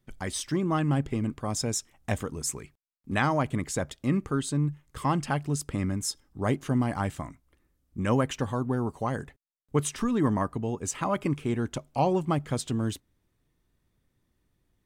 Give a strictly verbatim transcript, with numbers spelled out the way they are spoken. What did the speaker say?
I streamlined my payment process effortlessly. Now I can accept in-person, contactless payments right from my iPhone. No extra hardware required. What's truly remarkable is how I can cater to all of my customers.